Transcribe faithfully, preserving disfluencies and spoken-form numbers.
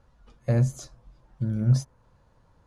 Erst in jüngster